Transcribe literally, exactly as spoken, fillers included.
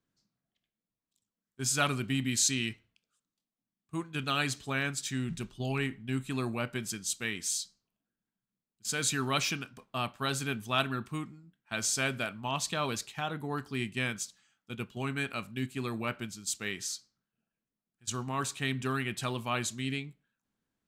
This is out of the B B C. Putin denies plans to deploy nuclear weapons in space. It says here, Russian uh, President Vladimir Putin has said that Moscow is categorically against the deployment of nuclear weapons in space. His remarks came during a televised meeting